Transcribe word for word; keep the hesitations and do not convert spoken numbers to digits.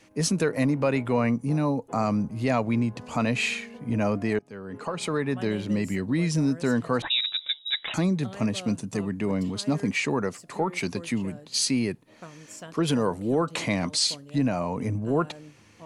isn't there anybody going, you know, um, yeah, we need to punish, you know, they're, they're incarcerated. There's maybe a reason that they're incarcerated. The kind of punishment that they were doing was nothing short of torture that you would see at prisoner of war camps, you know, in war.